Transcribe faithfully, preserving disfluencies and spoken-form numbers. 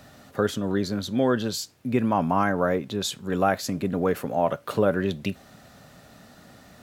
personal reasons, more just getting my mind right, just relaxing, getting away from all the clutter, just deep